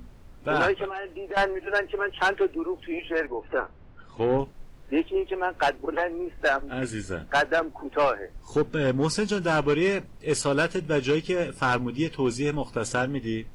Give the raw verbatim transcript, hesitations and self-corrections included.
اونایی که من دیدن میدونن که من چند تا دروغ تو این شعر گفتم. خب یکی این که من قد بلند نیستم عزیزم، قدم کوتاهه. خب محسن جان درباره اصالتت و جایی که فرمودی توضیح مختصر میدی؟